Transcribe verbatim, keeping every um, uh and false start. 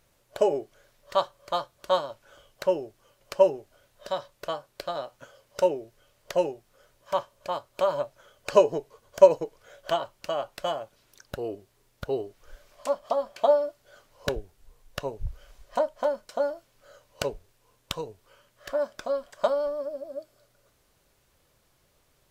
ho, ha, ha, ha, ho, ho, ha, ha, ha, ho, ho, ha, ha, ha, ho, ho, ha, ha, ha, ho, ho, ha, ha, ha, ho, ho, ha, ha, ha, ho, ho, ha, ha, ha.